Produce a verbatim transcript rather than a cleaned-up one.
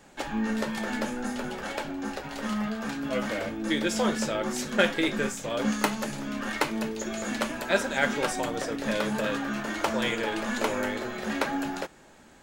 Okay. Dude, this song sucks. I hate this song. As an actual song, it's okay, but playing it is boring.